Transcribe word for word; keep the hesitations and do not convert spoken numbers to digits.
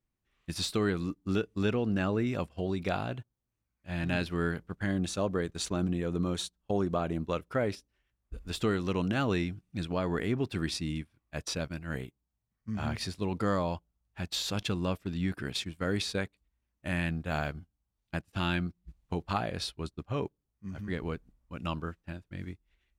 It's the story of L- Little Nellie of Holy God. And as we're preparing to celebrate the solemnity of the most holy body and blood of Christ, the story of Little Nellie is why we're able to receive at seven or eight. Mm-hmm. Uh, this little girl had such a love for the Eucharist. She was very sick. And um, at the time, Pope Pius was the Pope. Mm-hmm. I forget what, what number, tenth maybe.